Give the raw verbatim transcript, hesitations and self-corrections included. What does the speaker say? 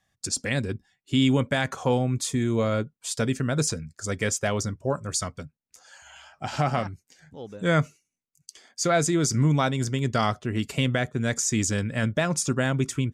disbanded, he went back home to uh, study for medicine because I guess that was important or something. Um, yeah, a little bit. Yeah. So as he was moonlighting as being a doctor, he came back the next season and bounced around between